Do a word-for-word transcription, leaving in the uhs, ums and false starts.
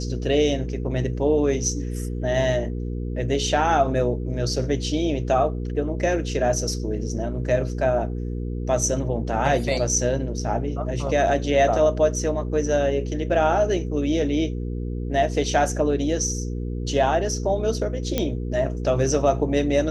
do treino, o que comer depois, né? Deixar o meu, o meu sorvetinho e tal, porque eu não quero tirar essas coisas, né? Eu não quero ficar passando vontade, Perfeito. passando, sabe? Uhum. Acho que a, a dieta, tá. ela pode ser uma coisa equilibrada, incluir ali, né? Fechar as calorias diárias com o meu sorvetinho, né? Talvez eu vá comer menos